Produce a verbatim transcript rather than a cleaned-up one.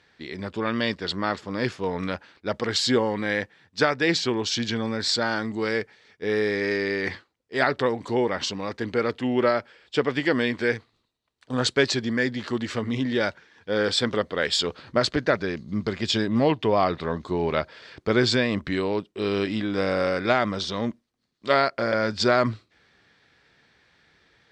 E naturalmente smartphone e iPhone, la pressione, già adesso l'ossigeno nel sangue e, e altro ancora, insomma la temperatura, cioè praticamente una specie di medico di famiglia eh, sempre appresso. Ma aspettate, perché c'è molto altro ancora. Per esempio eh, il, l'Amazon ha eh, già